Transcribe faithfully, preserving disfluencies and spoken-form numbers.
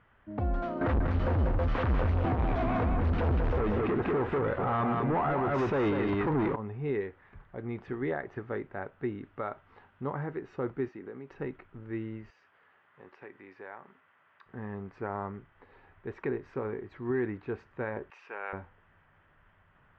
So you get the feel for it. Um, what I would, I would say is probably on here I'd need to reactivate that beat, but not have it so busy. Let me take these and take these out, and um, let's get it so that it's really just that uh,